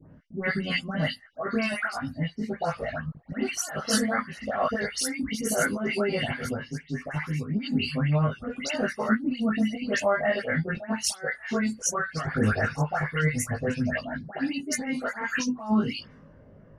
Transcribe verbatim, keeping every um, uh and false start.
We're being limit or being a cotton and super chocolate. When you start putting out the out there free pieces are lightweight and effortless, which is exactly what you need when you want to put together for a meeting with an agent or an editor. And for that part, Flinks work directly with ethical factories and cut their middlemen. That means you're paying for actual quality.